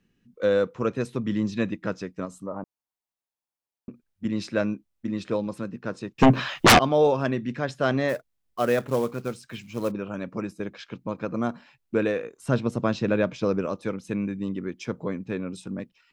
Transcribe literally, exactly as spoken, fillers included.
e, protesto bilincine dikkat çektin aslında. Hani bilinçlen bilinçli olmasına dikkat çektin. Ya ama o hani birkaç tane araya provokatör sıkışmış olabilir. Hani polisleri kışkırtmak adına böyle saçma sapan şeyler yapmış olabilir. Atıyorum senin dediğin gibi çöp konteyneri sürmek.